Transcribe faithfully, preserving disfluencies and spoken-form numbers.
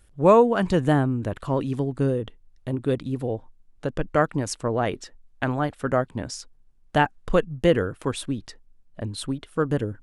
Woe unto them that call evil good, and good evil, that put darkness for light, and light for darkness, that put bitter for sweet, and sweet for bitter.